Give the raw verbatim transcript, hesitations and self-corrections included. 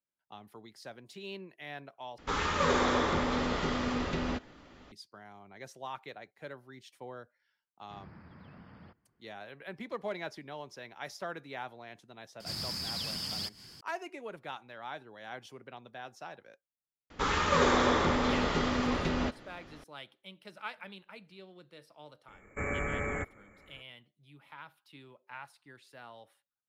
um, for week seventeen, and also Brown. I guess Lockett I could have reached for. Um, yeah, and, and people are pointing out to Nolan saying, I started the Avalanche, and then I said I felt an Avalanche coming. I think it would have gotten there either way. I just would have been on the bad side of it. Yeah, bags is like, and because I, I mean, I deal with this all the time in my draft rooms, and you have to ask yourself,